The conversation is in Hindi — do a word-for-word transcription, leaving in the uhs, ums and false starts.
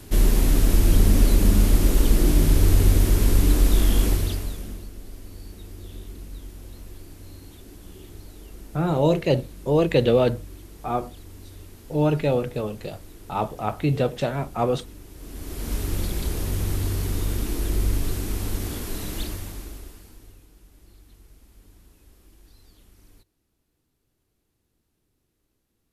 हाँ, और क्या। और क्या जवाब आप। और क्या, और क्या, और क्या। आप आपकी जब चाहे आप उस।